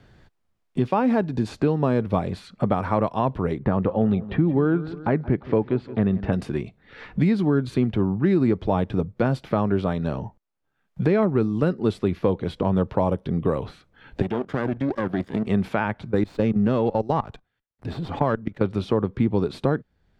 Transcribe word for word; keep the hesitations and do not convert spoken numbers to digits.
If I had to distill my advice about how to operate down to only two words, I'd pick focus and intensity. These words seem to really apply to the best founders I know. They are relentlessly focused on their product and growth. They don't try to do everything. In fact, they say no a lot. This is hard because the sort of people that start